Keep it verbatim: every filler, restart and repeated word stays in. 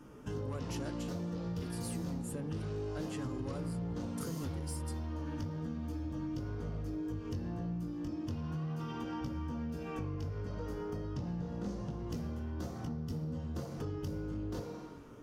Ouadchadj est issu d'une famille algéroise très modeste.